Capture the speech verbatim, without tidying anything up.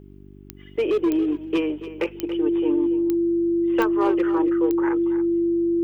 C E D is executing several different programs.